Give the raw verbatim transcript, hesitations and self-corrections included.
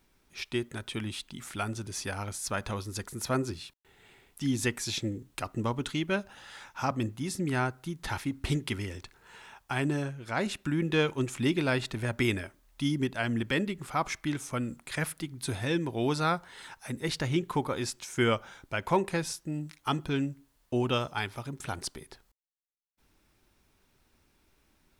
steht natürlich die Pflanze des Jahres zweitausendsechsundzwanzig. Die sächsischen Gartenbaubetriebe haben in diesem Jahr die Taffy Pink gewählt. Eine reich blühende und pflegeleichte Verbene, die mit einem lebendigen Farbspiel von kräftigem zu hellem Rosa ein echter Hingucker ist für Balkonkästen, Ampeln oder einfach im Pflanzbeet.